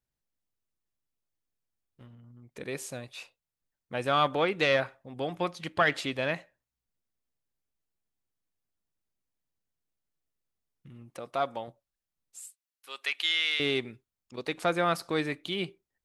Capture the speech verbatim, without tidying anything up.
Hum, interessante. Mas é uma boa ideia, um bom ponto de partida, né? Hum, Então tá bom. Vou ter que vou ter que fazer umas coisas aqui.